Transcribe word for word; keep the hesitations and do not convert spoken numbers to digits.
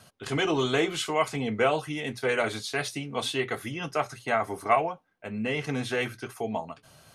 De gemiddelde levensverwachting in België in tweeduizend zestien was circa vierentachtig jaar voor vrouwen en negenenzeventig voor mannen.